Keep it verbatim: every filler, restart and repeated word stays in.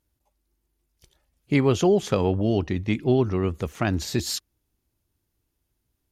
He was also awarded the Order of the Franciscan.